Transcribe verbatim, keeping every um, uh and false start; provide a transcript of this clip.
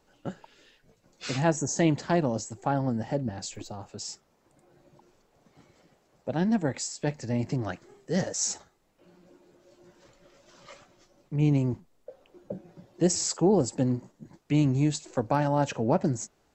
It has the same title as the file in the headmaster's office. But I never expected anything like this. Meaning, this school has been being used for biological weapons